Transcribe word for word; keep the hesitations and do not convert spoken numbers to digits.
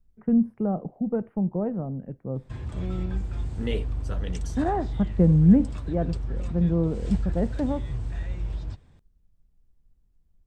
Künstler Hubert von Geusern etwas? Mm, nee, sag mir nichts. Ah, sagt der nicht? Ja, das, wenn du Interesse hast.